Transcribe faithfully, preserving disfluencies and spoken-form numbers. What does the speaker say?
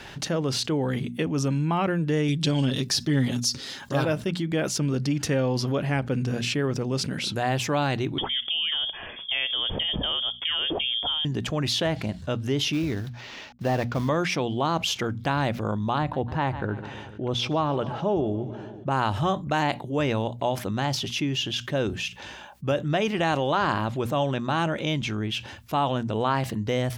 tell a story. It was a modern-day Jonah experience. Right. I think you got some of the details of what happened to share with our listeners. That's right. It was the twenty-second of this year that a commercial lobster diver, Michael Packard, was swallowed whole by a humpback whale off the Massachusetts coast, but made it out alive with only minor injuries following the life and death